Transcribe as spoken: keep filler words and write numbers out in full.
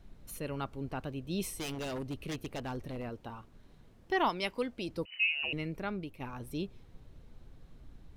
essere una puntata di dissing o di critica ad altre realtà, però mi ha colpito in entrambi i casi